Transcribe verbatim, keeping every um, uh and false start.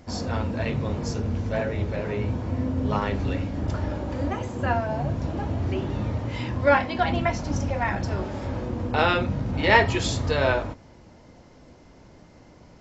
And eight months and very, very lively. Bless her, lovely. Right, have you got any messages to go out at all? Um, yeah, just uh,